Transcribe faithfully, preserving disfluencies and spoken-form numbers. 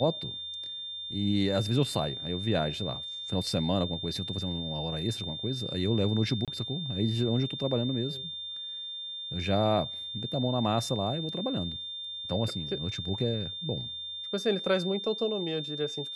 moto e às vezes eu saio, aí eu viajo, sei lá, final de semana, alguma coisa assim, eu tô fazendo uma hora extra, alguma coisa, aí eu levo o notebook, sacou? Aí de onde eu tô trabalhando mesmo, eu já meto a mão na massa lá e vou trabalhando. Então, assim, o notebook é bom. Tipo assim, ele traz muita autonomia, eu diria assim. Tipo,